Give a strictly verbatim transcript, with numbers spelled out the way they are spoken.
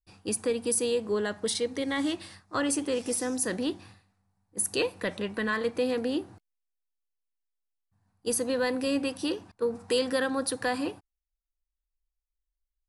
इस तरीके से ये गोल आपको शेप देना है और इसी तरीके से हम सभी इसके कटलेट बना लेते हैं। अभी ये सभी बन गए देखिए। तो तेल गरम हो चुका है।